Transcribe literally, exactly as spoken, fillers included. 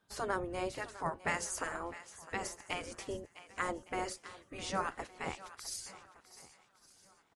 Also nominated for Best Sound, Best Editing, and Best Visual Effects.